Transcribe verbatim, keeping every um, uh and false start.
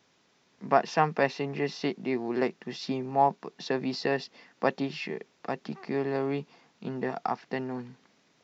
but some passengers said they would like to see more services particularly in the afternoon